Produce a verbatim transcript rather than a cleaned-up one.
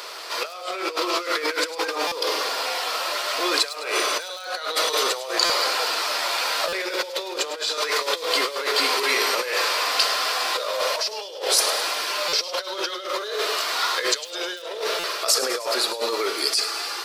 না আসলে নতুন করে টেন্ডার জমা দিলাম তো, তুমি তো জানোই মেলা কাগজপত্র জমা দিলাম, আর এখানে কত জনের সাথে কত কিভাবে কি করি, মানে অসম্ভব অবস্থা। সব কাগজ জোগাড় করে জমা দিতে যাবো, আজকে নাকি অফিস বন্ধ করে দিয়েছে।